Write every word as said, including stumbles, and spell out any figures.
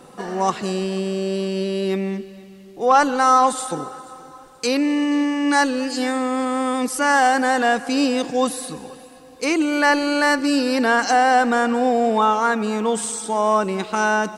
الرحيم والعصر إن الإنسان لفي خسر إلا الذين آمنوا وعملوا الصالحات